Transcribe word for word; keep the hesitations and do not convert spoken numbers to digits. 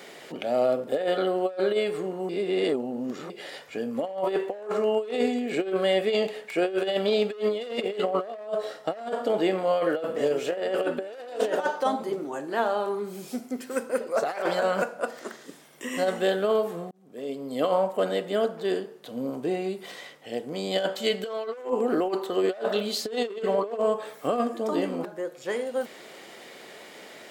La belle où allez-vous et où jouer? Je m'en vais pas jouer, je vais, je vais m'y baigner, non là, attendez-moi la bergère, bergère, attendez-moi là. Ça revient. La belle en vous baignant, prenez bien de tomber. Elle mit un pied dans l'eau, l'autre a glissé, non là, attendez-moi la bergère.